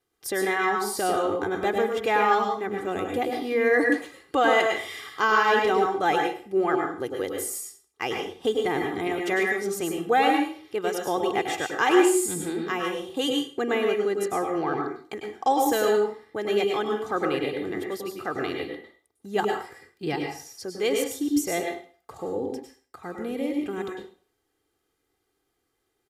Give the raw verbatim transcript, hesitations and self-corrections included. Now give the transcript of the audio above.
now, so I'm a beverage gal. Never thought I'd get here, but I don't like warm liquids. I hate them. I know Jerry feels the same way. Give us all the extra ice. Mm-hmm. I hate when my liquids are warm. And also when they get uncarbonated, when they're supposed to be carbonated. Yuck. Yes. So this keeps it cold, carbonated. You don't have to